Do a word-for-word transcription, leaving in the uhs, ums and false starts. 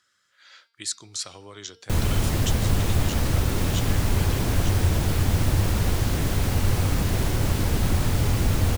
Výskum sa hovorí, že tento efekt času môže